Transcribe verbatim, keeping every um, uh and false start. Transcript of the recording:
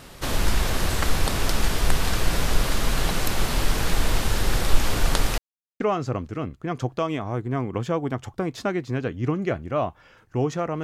필요한 사람들은 그냥 적당히 아 그냥 러시아하고 그냥 적당히 친하게 지내자 이런 게 아니라 러시아라면